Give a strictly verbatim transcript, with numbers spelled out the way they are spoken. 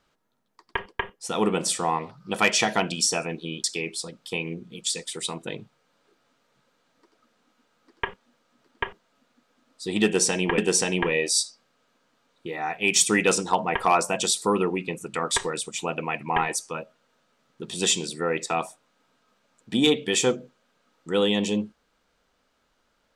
So that would have been strong. And if I check on d seven, he escapes like king h six or something. So he did this anyway. Did this anyways. Yeah, h three doesn't help my cause. That just further weakens the dark squares, which led to my demise. But the position is very tough. b eight bishop, really, Engine?